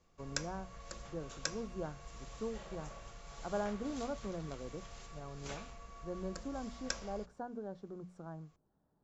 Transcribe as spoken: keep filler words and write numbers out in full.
האונייה דרך גרוזיה וטורקיה, אבל האנגלים לא נתנו להם לרדת מהאונייה, והם נאלצו להמשיך לאלכסנדריה שבמצרים.